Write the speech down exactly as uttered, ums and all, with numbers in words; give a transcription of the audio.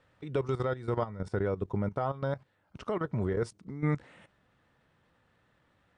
i dobrze zrealizowany serial dokumentalny, aczkolwiek mówię, jest...